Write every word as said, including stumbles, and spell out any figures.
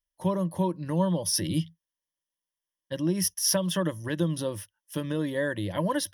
quote unquote normalcy, at least some sort of rhythms of familiarity. I want to